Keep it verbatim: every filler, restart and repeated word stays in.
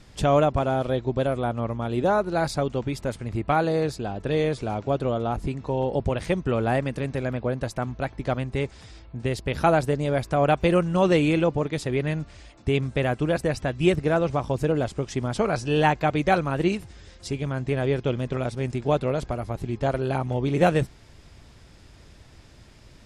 Ahora para recuperar la normalidad, las autopistas principales, la A tres, la A cuatro, la A cinco o por ejemplo la eme treinta y la eme cuarenta están prácticamente despejadas de nieve hasta ahora, pero no de hielo porque se vienen temperaturas de hasta diez grados bajo cero en las próximas horas. La capital, Madrid, sí que mantiene abierto el metro las veinticuatro horas para facilitar la movilidad de